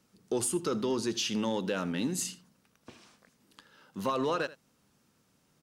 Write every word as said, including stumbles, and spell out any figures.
o sută douăzeci și nouă de amenzi, valoarea